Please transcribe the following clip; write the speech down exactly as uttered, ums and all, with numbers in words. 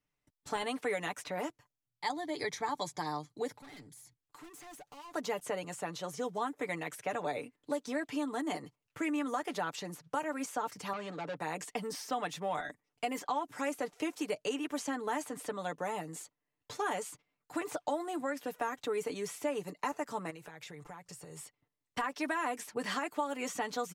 Planning for your next trip? Elevate your travel style with Quince. Quince has all the jet-setting essentials you'll want for your next getaway, like European linen, premium luggage options, buttery soft Italian leather bags, and so much more. And is all priced at fifty to eighty percent less than similar brands. Plus, Quince only works with factories that use safe and ethical manufacturing practices. Pack your bags with high-quality essentials